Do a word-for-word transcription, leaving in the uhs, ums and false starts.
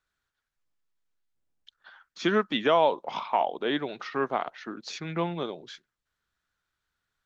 其实比较好的一种吃法是清蒸的东西。